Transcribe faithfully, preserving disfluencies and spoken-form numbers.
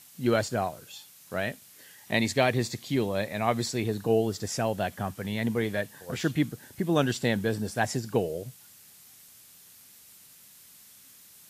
U S dollars, right? And he's got his tequila, and obviously his goal is to sell that company. Anybody that, I'm sure people people understand business, that's his goal.